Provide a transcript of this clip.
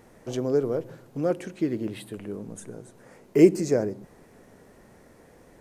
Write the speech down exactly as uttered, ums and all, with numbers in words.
harcamaları var. Bunlar Türkiye'de geliştiriliyor olması lazım. E-ticaret.